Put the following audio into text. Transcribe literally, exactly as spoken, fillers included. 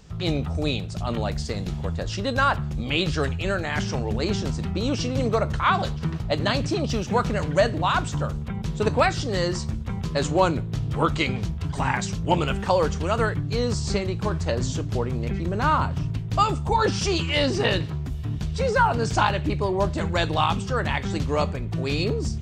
in Queens, unlike Sandy Cortez. She did not major in international relations at B U. She didn't even go to college. At nineteen, she was working at Red Lobster. So the question is, as one working class woman of color to another, is Sandy Cortez supporting Nicki Minaj? Of course she isn't. She's not on the side of people who worked at Red Lobster and actually grew up in Queens.